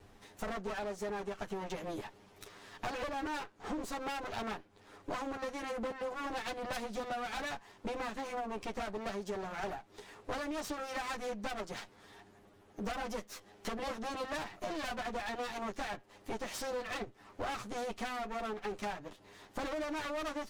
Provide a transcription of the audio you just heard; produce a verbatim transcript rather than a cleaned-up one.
في الرد على الزنادقة والجهمية. العلماء هم صمام الأمان، وهم الذين يبلغون عن الله جل وعلا بما فهموا من كتاب الله جل وعلا، ولم يصلوا إلى هذه الدرجة درجة تبليغ دين الله إلا بعد عناء وتعب في تحصيل العلم وأخذه كابرا عن كابر. فالعلماء ورثة